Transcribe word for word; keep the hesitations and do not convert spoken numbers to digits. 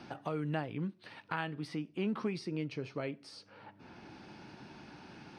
own name, and we see increasing interest rates